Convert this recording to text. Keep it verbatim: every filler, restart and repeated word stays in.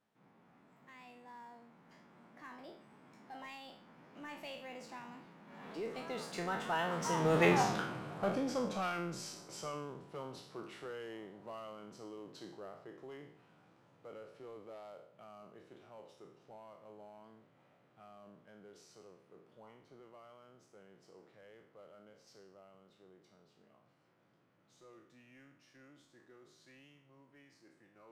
I love comedy, but my my favorite is drama. Do you think there's too much violence in movies? I think sometimes some films portray violence a little too graphically, but I feel that um, if it helps the plot along um, and there's sort of a point to the violence, then it's okay, but unnecessary violence really turns me off. So do you choose to go see movies if you know